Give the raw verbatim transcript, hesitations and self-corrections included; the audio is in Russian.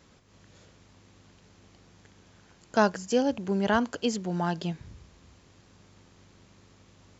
как сделать бумеранг из бумаги